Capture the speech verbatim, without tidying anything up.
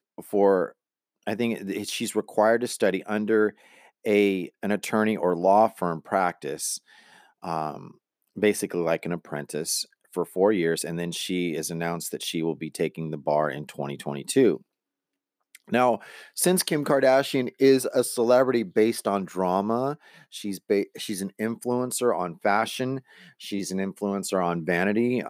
for, I think she's required to study under a an attorney or law firm practice, um, basically like an apprentice for four years. And then she has announced that she will be taking the bar in twenty twenty-two. Now, since Kim Kardashian is a celebrity based on drama, she's ba- she's an influencer on fashion. She's an influencer on vanity.